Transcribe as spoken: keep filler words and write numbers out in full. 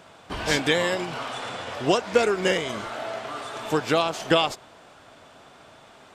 And Dan, what better name for Josh Gosselin?